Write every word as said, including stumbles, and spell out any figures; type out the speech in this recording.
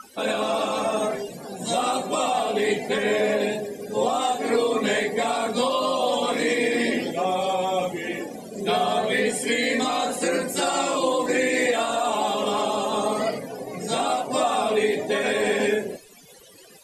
Zapalite vatru neka gori, da bi svima srca ugrijala. Zapalite